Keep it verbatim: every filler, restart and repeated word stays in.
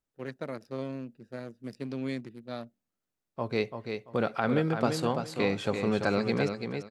Por esta razón, quizás me siento muy identificado. Ok, bueno, a mí me pasó que yo fui un Metal Alchemist